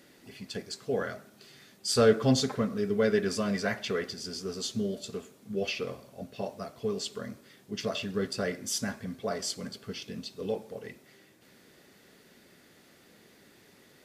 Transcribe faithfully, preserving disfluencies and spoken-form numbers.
if you take this core out. So consequently, the way they design these actuators is there's a small sort of washer on part of that coil spring, which will actually rotate and snap in place when it's pushed into the lock body.